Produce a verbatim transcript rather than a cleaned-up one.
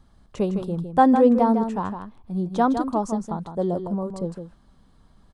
Train came thundering down the track, and he jumped across in front of the locomotive.